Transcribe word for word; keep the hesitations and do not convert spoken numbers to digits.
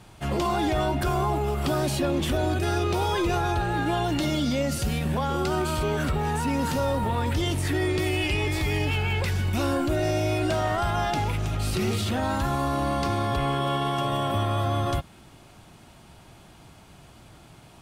我有够花乡愁的模样，若你也喜欢，请和我一起把未来写上。